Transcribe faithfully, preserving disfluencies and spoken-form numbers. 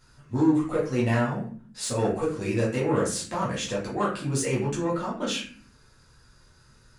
moved quickly now, so quickly that they were astonished at the work he was able to accomplish.